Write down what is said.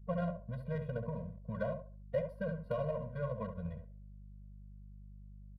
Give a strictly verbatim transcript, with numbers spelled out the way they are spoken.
పరస్పర విశ్లేషణకు కూడా ఎక్సెల్ చాలా ఉపయోగపడుతుంది.